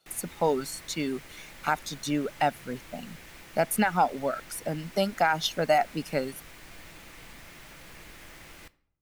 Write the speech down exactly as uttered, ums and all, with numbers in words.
supposed to have to do everything. That's not how it works. And thank gosh for that, because